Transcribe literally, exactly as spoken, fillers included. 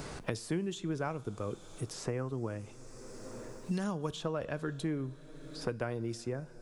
As soon as she was out of the boat, it sailed away. "Now what shall I ever do?" said Dionysia.